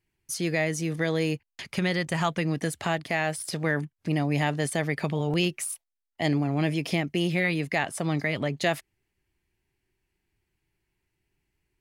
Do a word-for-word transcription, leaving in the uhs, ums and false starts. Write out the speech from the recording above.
So you guys, you've really committed to helping with this podcast where, you know, we have this every couple of weeks. And when one of you can't be here, you've got someone great like Jeff